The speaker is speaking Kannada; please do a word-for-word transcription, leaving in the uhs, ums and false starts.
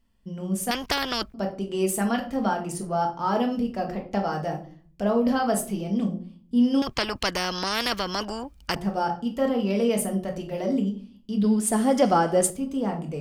ನ್ನು ಸಂತಾನೋತ್ಪತ್ತಿಗೆ ಸಮರ್ಥವಾಗಿಸುವ ಆರಂಭಿಕ ಘಟ್ಟವಾದ ಪ್ರೌಢಾವಸ್ಥೆಯನ್ನು ಇನ್ನೂ ತಲುಪದ ಮಾನವ ಮಗು ಅಥವಾ ಇತರ ಎಳೆಯ ಸಂತತಿಗಳಲ್ಲಿ ಇದು ಸಹಜವಾದ ಸ್ಥಿತಿಯಾಗಿದೆ.